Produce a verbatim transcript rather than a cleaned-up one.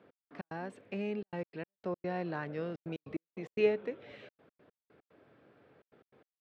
En la declaratoria del año dos mil diecisiete,